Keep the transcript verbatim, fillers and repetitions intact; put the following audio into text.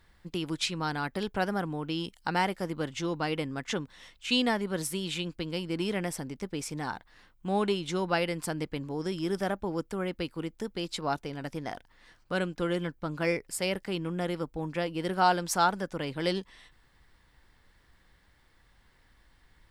D உச்சி மாநாட்டில் பிரதமர் மோடி, அமெரிக்க அதிபர் ஜோ பைடன் மற்றும் சீன அதிபர் ஜி ஜின்பிங்கை திடீரென சந்தித்து பேசினார். மோடி, ஜோ பைடன் சந்திப்பின்போது இருதரப்பு ஒத்துழைப்பை குறித்து பேச்சுவார்த்தை நடத்தினர். வரும் தொழில்நுட்பங்கள், செயற்கை நுண்ணறிவு போன்ற எதிர்காலம் சார்ந்த துறைகளில்